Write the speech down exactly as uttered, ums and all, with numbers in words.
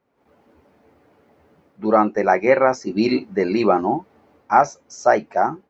Durante la Guerra Civil del Líbano, as-Saika